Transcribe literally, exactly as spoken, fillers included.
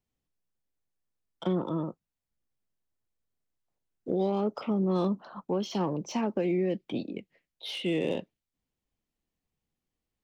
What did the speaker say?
嗯嗯，我可能我想下个月底去